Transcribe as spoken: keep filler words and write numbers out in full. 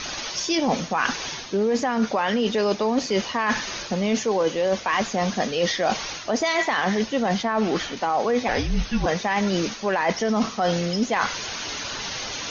系统化。比如说像管理这个东西，它肯定是我觉得罚钱肯定是，我现在想的是剧本杀五十刀，为啥？因为剧本杀你不来真的很影响